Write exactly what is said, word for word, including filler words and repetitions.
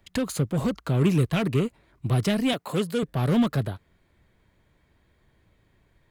Stock ᱥᱚᱯᱚᱦᱚᱫ ᱠᱟᱹᱣᱰᱤ ᱞᱮᱛᱟᱲ ᱜᱮ ᱵᱟᱡᱟᱨ ᱨᱮᱭᱟᱜ ᱠᱷᱚᱡ ᱫᱚᱭ ᱯᱟᱨᱚᱢ ᱟᱠᱟᱫᱟ ᱾